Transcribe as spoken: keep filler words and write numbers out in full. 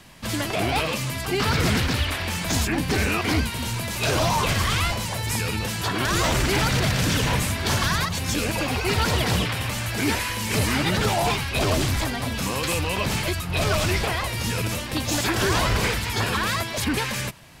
決まって動くまだまだ